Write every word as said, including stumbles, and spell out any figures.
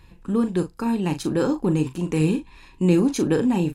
luôn được coi là trụ đỡ của nền kinh tế. Nếu trụ đỡ này